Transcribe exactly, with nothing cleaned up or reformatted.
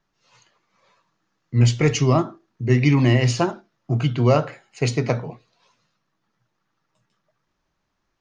Mespretxua, begirune eza, ukituak, festetako.